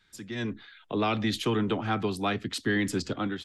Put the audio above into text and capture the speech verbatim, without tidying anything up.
Again, a lot of these children don't have those life experiences to understand.